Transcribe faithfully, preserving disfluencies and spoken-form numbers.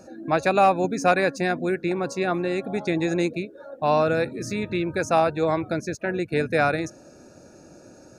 माशाल्लाह वो भी सारे अच्छे हैं, पूरी टीम अच्छी है, हमने एक भी चेंजेस नहीं की और इसी टीम के साथ जो हम कंसिस्टेंटली खेलते आ रहे हैं।